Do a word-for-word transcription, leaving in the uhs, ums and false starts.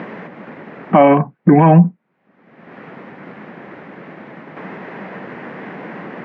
Ờ, đúng không?